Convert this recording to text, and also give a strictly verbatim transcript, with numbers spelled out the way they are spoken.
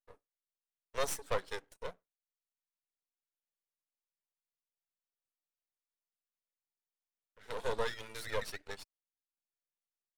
Nasıl fark etti? Olay gündüz gerçekleşti.